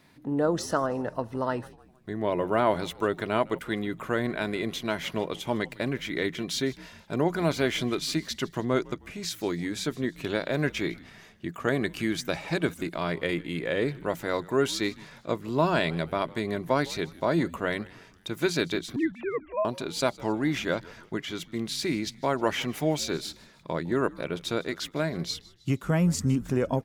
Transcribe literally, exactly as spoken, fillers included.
No sign of life. Meanwhile, a row has broken out between Ukraine and the International Atomic Energy Agency, an organization that seeks to promote the peaceful use of nuclear energy. Ukraine accused the head of the I A E A, Rafael Grossi, of lying about being invited by Ukraine to visit its nuclear plant at Zaporizhia, which has been seized by Russian forces. Our Europe editor explains. Ukraine's nuclear